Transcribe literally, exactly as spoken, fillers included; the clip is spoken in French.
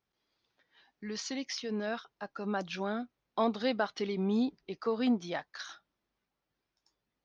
Le sélectionneur a comme adjoints André Barthélémy et Corinne Diacre.